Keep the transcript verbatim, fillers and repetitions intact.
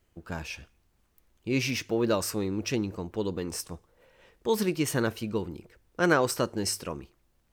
Lukáša. Ježiš povedal svojim učeníkom podobenstvo. Pozrite sa na figovník a na ostatné stromy.